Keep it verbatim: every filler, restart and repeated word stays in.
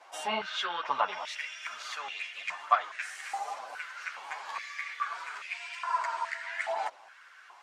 戦勝となりましてに勝よん敗です。